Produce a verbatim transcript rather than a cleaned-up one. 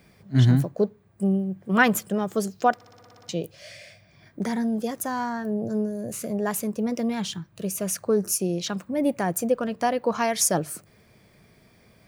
Uh-huh. Și am făcut, mindset-ul meu a fost foarte... Și, dar în viața, în, la sentimente nu e așa. Trebuie să asculți și am făcut meditații de conectare cu higher self.